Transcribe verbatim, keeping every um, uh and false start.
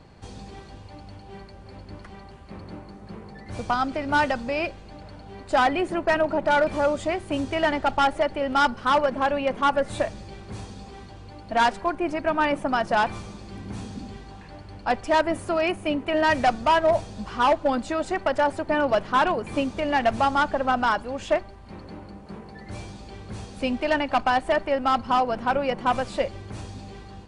તો પામ તેલમાં ડબ્બે ચાલીસ રૂપિયાનો ઘટાડો થયો છે। સિંગતેલ અને કપાસિયા તેલમાં ભાવ વધારો યથાવત છે। રાજકોટથી જે પ્રમાણે સમાચાર, અઠ્યાવીસો એ સિંગતેલના ડબ્બાનો ભાવ પહોંચ્યો છે। પચાસ રૂપિયાનો વધારો સિંગતેલના ડબ્બામાં કરવામાં આવ્યો છે। સિંગતેલ અને કપાસિયા તેલમાં ભાવ વધારો યથાવત છે।